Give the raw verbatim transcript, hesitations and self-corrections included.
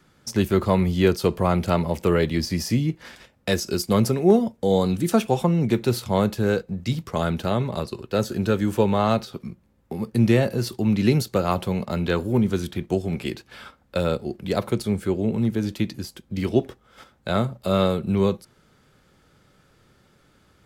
Herzlich willkommen hier zur Primetime of the Radio C C. Es ist neunzehn Uhr und wie versprochen gibt es heute die Primetime, also das Interviewformat, in der es um die Lebensberatung an der Ruhr-Universität Bochum geht. Äh, die Abkürzung für Ruhr-Universität ist die R U B. Ja, äh, nur